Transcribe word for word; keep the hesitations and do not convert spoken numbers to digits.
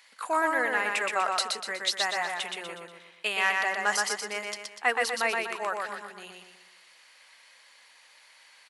The coroner and I drove out to the bridge that afternoon, and I must admit I was mighty poor company.